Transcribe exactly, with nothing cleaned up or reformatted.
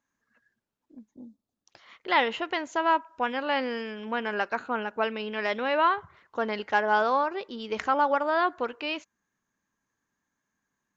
Ujú. Claro, yo pensaba ponerla en, bueno, en la caja en la cual me vino la nueva, con el cargador y dejarla guardada porque